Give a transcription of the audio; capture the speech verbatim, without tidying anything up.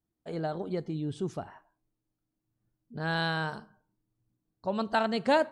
ila ru'yati Yusufah. Nah, komentar negatif